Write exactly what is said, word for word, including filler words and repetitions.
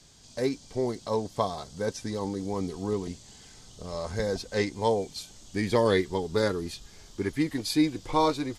eight point oh five. That's the only one that really uh, has eight volts. These are eight volt batteries. But if you can see the positive